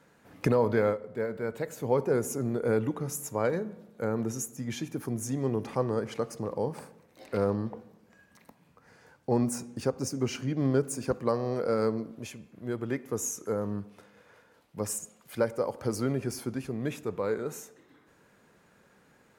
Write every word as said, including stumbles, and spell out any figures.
Genau, der, der, der Text für heute ist in äh, Lukas zwei. Ähm, das ist die Geschichte von Simon und Hannah. Ich schlage es mal auf. Ähm, und ich habe das überschrieben mit, ich habe lange ähm, mich, mir überlegt, was, ähm, was vielleicht da auch Persönliches für dich und mich dabei ist.